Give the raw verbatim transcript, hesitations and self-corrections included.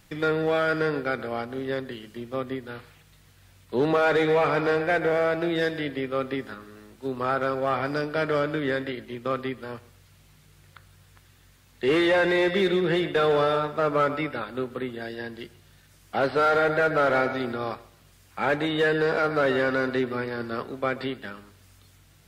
Ilang wahanang kadwa nuyanti ditodita. Kumari wahanang kadwa nuyanti ditodita. Kumara wahanang kadwa nuyanti ditodita. Deyane biru heidawa tabadita nupriyayanti. Asarada tarazino. Adiyana adayana dibayana upadhidam.